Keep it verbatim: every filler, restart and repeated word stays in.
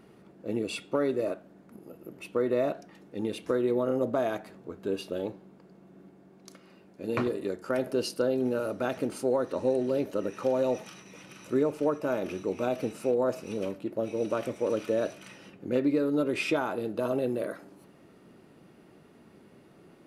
and you spray that, spray that, and you spray the one in the back with this thing. And then you, you crank this thing uh, back and forth the whole length of the coil three or four times. You go back and forth, you know, keep on going back and forth like that. And maybe get another shot in down in there.